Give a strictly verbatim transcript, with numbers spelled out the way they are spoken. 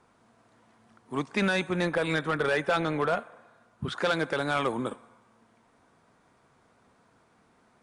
వృత్తి నైపుణ్యం కలిగినటువంటి రైతాంగం కూడా పుష్కలంగా తెలంగాణలో ఉన్నారు.